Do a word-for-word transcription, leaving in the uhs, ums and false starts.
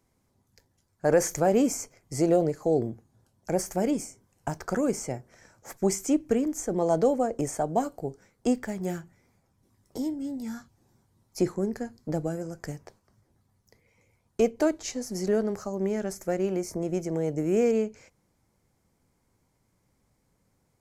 Растворись, зеленый холм, растворись, откройся, впусти принца молодого и собаку, и коня, и меня, тихонько добавила Кэт. И тотчас в зеленом холме растворились невидимые двери,